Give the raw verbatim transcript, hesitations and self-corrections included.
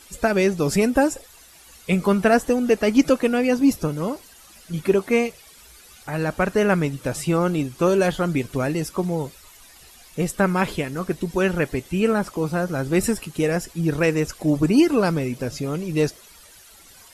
esta vez doscientas, encontraste un detallito que no habías visto, ¿no? Y creo que a la parte de la meditación y de todo el ashram virtual es como esta magia, ¿no? Que tú puedes repetir las cosas las veces que quieras y redescubrir la meditación y des-